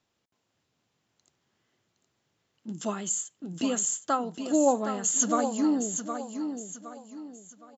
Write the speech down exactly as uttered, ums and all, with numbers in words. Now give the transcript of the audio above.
вайс бестолковая свою свою свою